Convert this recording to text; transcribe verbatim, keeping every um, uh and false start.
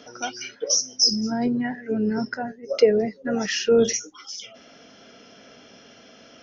ku mwanya runaka bitewe n'amashuri